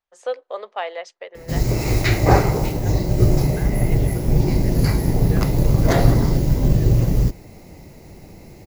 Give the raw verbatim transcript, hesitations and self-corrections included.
Nasıl? Onu paylaş benimle.